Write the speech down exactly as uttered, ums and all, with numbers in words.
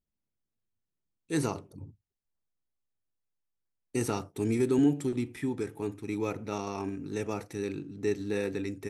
Esatto. Esatto, mi vedo molto di più per quanto riguarda mh, le parti del- del- delle